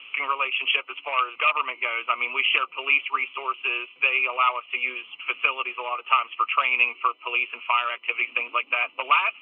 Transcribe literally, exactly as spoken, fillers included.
relationship as far as government goes. I mean, we share police resources. They allow us to use facilities a lot of times for training, for police and fire activities, things like that. The last